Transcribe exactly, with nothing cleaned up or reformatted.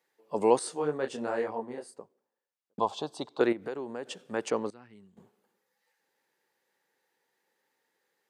vlož svoj meč na jeho miesto. Bo všetci, ktorí berú meč, mečom zahynú.